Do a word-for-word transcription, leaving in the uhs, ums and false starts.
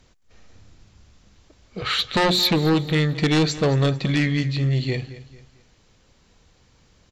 что сегодня интересного на телевидении